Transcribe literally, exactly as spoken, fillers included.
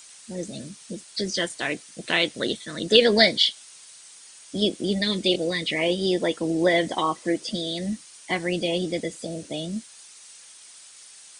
What is his name? He's just just started died recently. David Lynch. You you know David Lynch, right? He like lived off routine every day. He did the same thing.